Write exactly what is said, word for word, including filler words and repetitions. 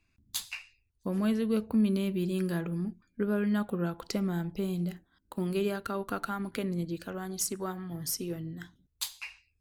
Omwezi gw'ekkumi n'ebiri nga lumu luba lunaku lwa kutema mpenda ku ngeri akawuka ka mukenenya gye kalwanyisibwamu mu nsi yonna.